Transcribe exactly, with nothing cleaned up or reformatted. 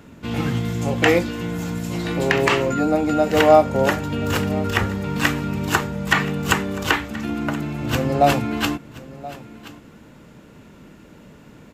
Okay. So, yun ang ginagawa ko. Yun lang.